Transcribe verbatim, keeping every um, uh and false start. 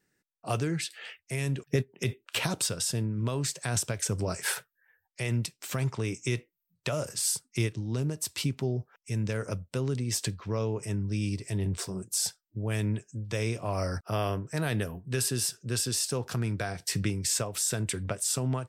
others. And it, it caps us in most aspects of life. And frankly, it does. It limits people in their abilities to grow and lead and influence when they are, um, and I know this is, this is still coming back to being self-centered, but so much